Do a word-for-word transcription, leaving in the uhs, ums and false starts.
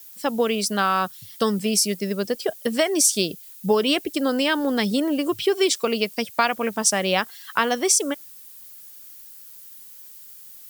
θα μπορείς να τον δεις ή οτιδήποτε τέτοιο. Δεν ισχύει. Μπορεί η επικοινωνία μου να γίνει λίγο πιο δύσκολη γιατί θα έχει πάρα πολύ φασαρία, αλλά δεν σημαίνει